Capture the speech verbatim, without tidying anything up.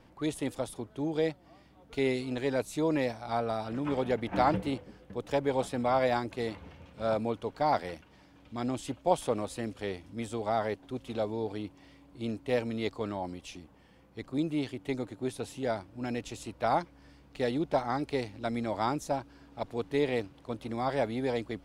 Queste infrastrutture, che in relazione alla, al numero di abitanti potrebbero sembrare anche eh, molto care, ma non si possono sempre misurare tutti i lavori in termini economici e quindi ritengo che questa sia una necessità che aiuta anche la minoranza a poter continuare a vivere in quei